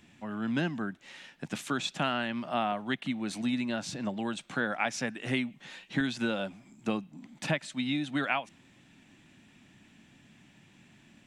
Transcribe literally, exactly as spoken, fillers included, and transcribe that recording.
We remembered that the first time uh, Ricky was leading us in the Lord's Prayer, I said, hey, here's the, the text we use. We were out